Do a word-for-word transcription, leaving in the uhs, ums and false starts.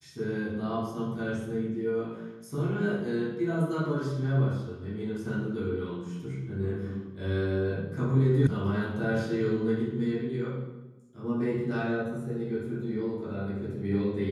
İşte, ne yapsam tersine gidiyor. Sonra, eee, biraz daha barışmaya başladım. Eminim sende de öyle olmuştur. Hani, eee, kabul ediyorsun tamam, hayatta her şey yolunda gitmeyebiliyor ama belki de hayatın seni götürdüğü yol o kadar da kötü bir yol değil.